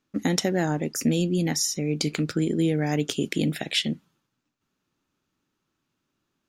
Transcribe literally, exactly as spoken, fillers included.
Antibiotics may be necessary to completely eradicate the infection.